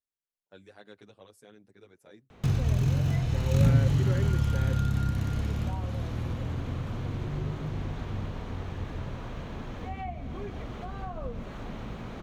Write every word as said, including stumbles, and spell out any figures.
هل دي حاجة كده خلاص يعني انت كده بقيت سعيد؟ ما هو في نوعين من السعادة.